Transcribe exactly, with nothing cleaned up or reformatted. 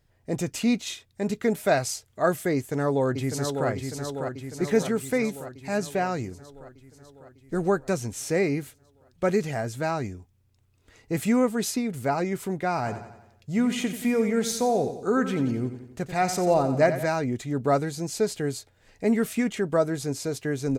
and to teach and to confess our faith in our Lord Jesus Christ, because your faith has value. Your work doesn't save, but it has value. If you have received value from God, you should feel your soul urging you to pass along that value to your brothers and sisters and your future brothers and sisters in